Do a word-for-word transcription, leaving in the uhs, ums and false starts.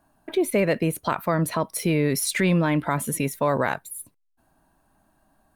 Would you say that these platforms help to streamline processes for reps?